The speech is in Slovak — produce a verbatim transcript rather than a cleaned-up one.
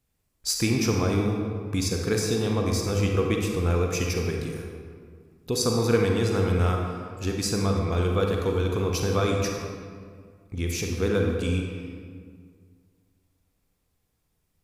S tým, čo majú, by sa kresťania mali snažiť robiť to najlepšie, čo vedia. To samozrejme neznamená, že by sa mali maľovať ako veľkonočné vajíčko. Je však veľa ľudí,